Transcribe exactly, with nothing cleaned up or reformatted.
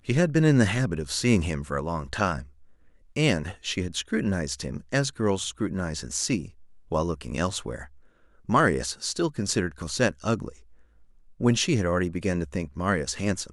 He had been in the habit of seeing him for a long time, and she had scrutinized him as girls scrutinize and see, while looking elsewhere. Marius still considered Cosette ugly, when she had already begun to think Marius handsome.